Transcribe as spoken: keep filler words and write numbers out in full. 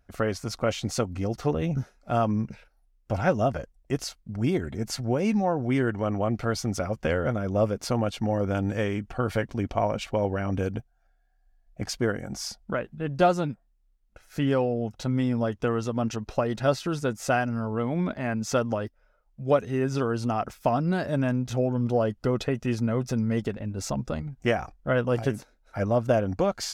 phrase this question so guiltily, um, but I love it. It's weird. It's way more weird when one person's out there, and I love it so much more than a perfectly polished, well-rounded experience. Right. It doesn't feel to me like there was a bunch of play testers that sat in a room and said, like, what is or is not fun, and then told them to, like, go take these notes and make it into something. Yeah. Right? Like, I, it's... I love that in books.